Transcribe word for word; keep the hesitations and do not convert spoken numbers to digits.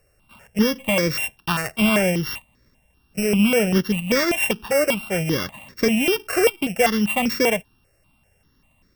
glucose uh, as your urine, which is very supportive for you. So you could be getting some sort of